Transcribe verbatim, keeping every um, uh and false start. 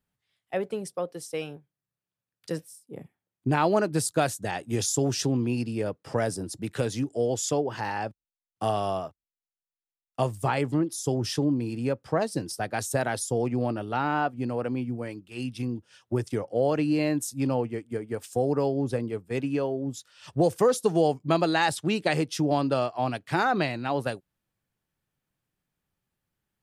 Everything's spelled the same. Just, yeah. Now, I want to discuss that, your social media presence, because you also have uh, a vibrant social media presence. Like I said, I saw you on a live, you know what I mean? You were engaging with your audience, you know, your, your, your photos and your videos. Well, first of all, remember last week I hit you on the on a comment and I was like,